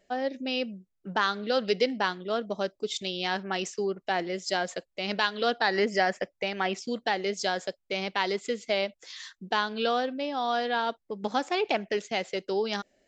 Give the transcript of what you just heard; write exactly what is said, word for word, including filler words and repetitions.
और में Bangalore, with in Bangalore बहुत कुछ नहीं है। आप मैसूर पैलेस जा सकते हैं, बैंगलोर पैलेस जा सकते हैं, मैसूर पैलेस जा सकते हैं, पैलेसेस है बैंगलोर में। और आप बहुत सारे टेम्पल्स है ऐसे तो यहाँ।